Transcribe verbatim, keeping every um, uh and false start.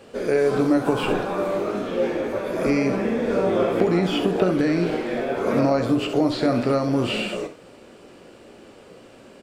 é, do Mercosul. E por isso também nós nos concentramos